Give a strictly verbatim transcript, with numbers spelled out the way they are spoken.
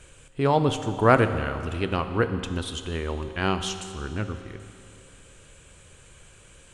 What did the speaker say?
He almost regretted now that he had not written to Missus Dale and asked for an interview.